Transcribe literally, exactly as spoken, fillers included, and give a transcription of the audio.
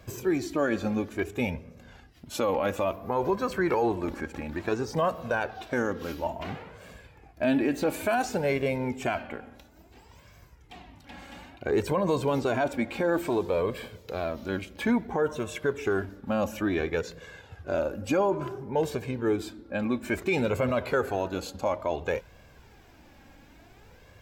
Three stories in Luke fifteen. So I thought, well, we'll just read all of Luke fifteen because it's not that terribly long. And it's a fascinating chapter. It's one of those ones I have to be careful about. Uh, there's two parts of Scripture, well, three, I guess. Uh, Job, most of Hebrews, and Luke fifteen, that if I'm not careful, I'll just talk all day.